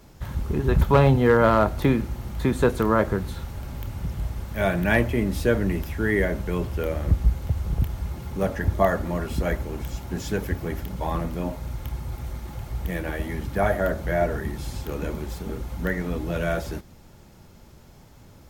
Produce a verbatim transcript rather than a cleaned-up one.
Please explain your uh, two two sets of records. Uh, nineteen seventy-three, I built uh, electric powered motorcycles specifically for Bonneville, and I used Die Hard batteries, so that was uh, regular lead acid.